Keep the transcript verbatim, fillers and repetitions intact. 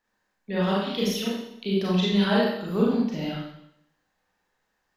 Leur application est en général volontaire.